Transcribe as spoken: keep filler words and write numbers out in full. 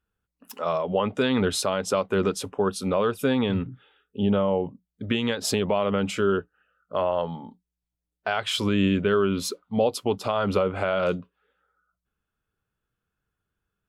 uh, one thing. There's science out there that supports another thing. And, mm-hmm. you know, being at Saint Bonaventure, um, actually there was multiple times I've had